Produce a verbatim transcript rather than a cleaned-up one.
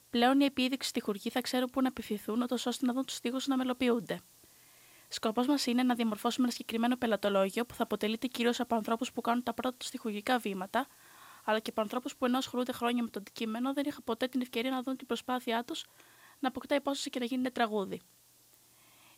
Πλέον οι επίδειξοι στη χουργή θα ξέρουν πού να απευθυνθούν, ώστε να δουν τους τοίχους να μελοποιούνται. Σκοπός μας είναι να διαμορφώσουμε ένα συγκεκριμένο πελατολόγιο που θα αποτελείται κυρίως από ανθρώπους που κάνουν τα πρώτα τους στιχουργικά βήματα, αλλά και από ανθρώπους που ενώ ασχολούνται χρόνια με το αντικείμενο δεν είχαν ποτέ την ευκαιρία να δουν την προσπάθειά τους να αποκτά υπόσταση και να γίνει τραγούδι.